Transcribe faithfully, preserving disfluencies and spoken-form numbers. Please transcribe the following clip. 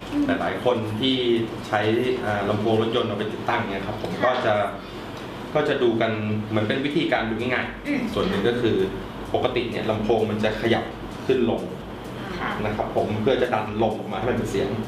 แต่หลายคนที่ใช้ลำโพงรถยนต์เอาไปติดตั้งเนี่ยครับผมก็จะก็จะดูกันเหมือนเป็นวิธีการดูง่ายๆส่วนหนึ่งก็คือปกติเนี่ยลำโพงมันจะขยับขึ้นลงนะครับผมเพื่อจะดันลมออกมาให้มันเป็นเสียง